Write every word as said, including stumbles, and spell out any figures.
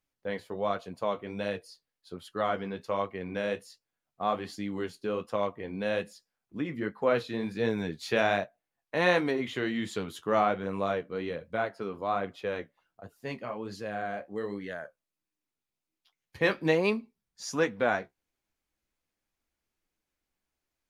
Thanks for watching Talking Nets. Subscribing to Talking Nets. Obviously, we're still talking Nets. Leave your questions in the chat and make sure you subscribe and like. But yeah, back to the vibe check. I think I was at, where were we at? Pimp name, Slick Back.